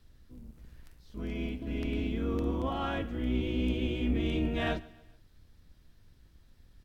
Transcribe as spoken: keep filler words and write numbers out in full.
Sweetly you are dreaming as